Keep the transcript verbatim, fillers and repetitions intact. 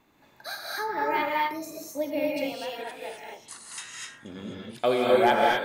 I want to rap. This is Blueberry Jam. Mm-hmm. Oh, you want to rap?